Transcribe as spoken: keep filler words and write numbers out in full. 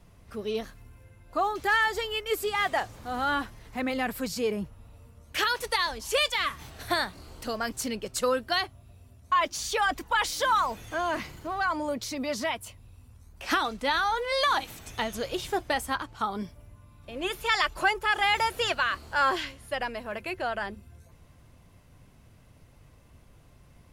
Courir. Contagem iniciada! 아, é melhor fugirem. Countdown 시작! ха, 도망치는 게 좋을걸? Отсчет пошел! Ах, вам лучше бежать. Countdown läuft! Also ich würde besser abhauen. Inicia la cuenta regresiva. Ah, será mejor que corran.